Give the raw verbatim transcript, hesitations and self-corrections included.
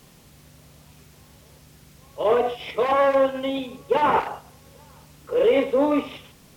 О черный яд, грызущий